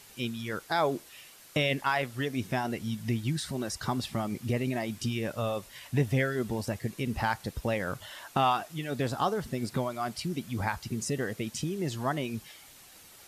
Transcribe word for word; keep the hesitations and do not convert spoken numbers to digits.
in, year out. And I've really found that you, the usefulness comes from getting an idea of the variables that could impact a player. Uh, you know, there's other things going on, too, that you have to consider. If a team is running